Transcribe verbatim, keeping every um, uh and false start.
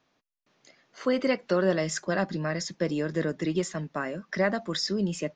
Fue director de la Escuela Primaria Superior de Rodríguez Sampaio, creada por su iniciativa.